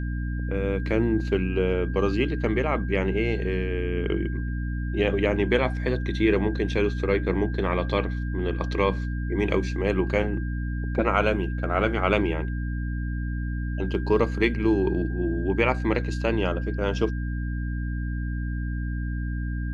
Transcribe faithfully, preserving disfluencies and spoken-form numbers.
آآ كان في البرازيل كان بيلعب يعني إيه، آآ ي يعني بيلعب في حِتَت كتيرة، ممكن shadow striker ممكن على طرف من الأطراف يمين أو شمال، وكان وكان عالمي، كان عالمي، عالمي يعني. كانت الكورة في رجله و و وبيلعب في مراكز تانية على فكرة، أنا شُفت